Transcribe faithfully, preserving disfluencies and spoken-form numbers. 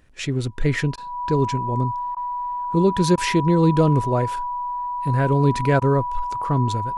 She was a patient, diligent woman, who looked as if she had nearly done with life, and had only to gather up the crumbs of it.